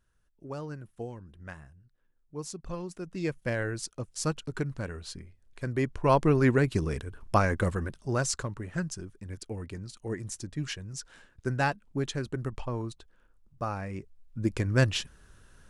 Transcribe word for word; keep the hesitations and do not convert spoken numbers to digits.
well-informed man will suppose that the affairs of such a confederacy can be properly regulated by a government less comprehensive in its organs or institutions than that which has been proposed by the Convention.